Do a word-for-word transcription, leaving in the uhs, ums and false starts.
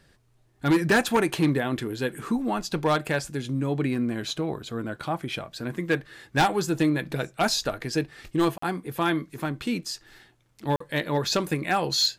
I mean, that's what it came down to, is that who wants to broadcast that there's nobody in their stores or in their coffee shops? And I think that that was the thing that got us stuck, is that, you know, if I'm if I'm if I'm Pete's or or something else,